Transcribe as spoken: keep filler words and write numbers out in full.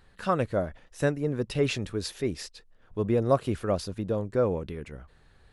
Connachar sent the invitation to his feast. Will be unlucky for us if we don't go, O Deirdre.